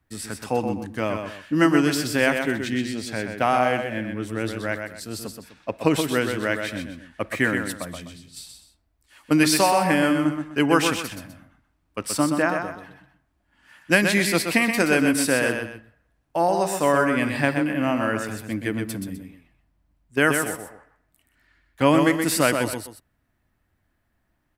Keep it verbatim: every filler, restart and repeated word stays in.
Jesus had told them to go. Remember, this is after Jesus had died and was resurrected. So this is a, a post-resurrection appearance by Jesus. When they saw him, they worshipped him, but some doubted. Then Jesus came to them and said, "All authority in heaven and on earth has been given to me. Therefore, go and make disciples